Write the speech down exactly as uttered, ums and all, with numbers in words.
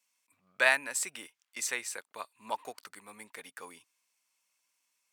Band ꯑꯁꯤꯒꯤ ꯏꯁꯩ ꯁꯛꯄ ꯃꯀꯣꯛꯇꯨꯒꯤ ꯃꯃꯤꯡ ꯀꯔꯤ ꯀꯧꯏ?